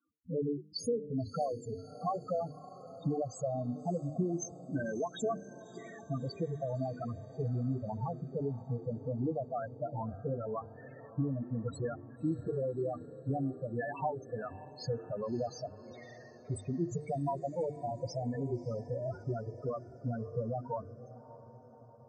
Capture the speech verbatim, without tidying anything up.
Eli seitsemäs kausi alkaa. Luvassa on ainakin kuusi jaksoa. Mä oon tässä kesäpäivän aikana tehnyt muutaman haastattelun, joten voin luvata, että on todella mielenkiintoisia, inspiroivia, jännittäviä ja hauskoja seikkailuja luvassa. Tuskin itsekään maltan odottaa, että saamme editoitua ja laitettua, laitettua jakoon.